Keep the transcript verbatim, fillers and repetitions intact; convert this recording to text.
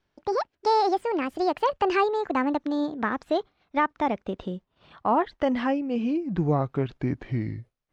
ہیں کہ یسوع ناصری اکثر تنہائی میں خداوند اپنے باپ سے رابطہ رکھتے تھے اور تنہائی میں ہی دعا کرتے تھے۔